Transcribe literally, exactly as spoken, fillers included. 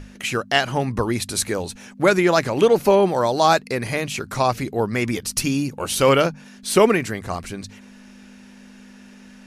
your at-home barista skills. Whether you like a little foam or a lot, enhance your coffee, or maybe it's tea or soda. So many drink options.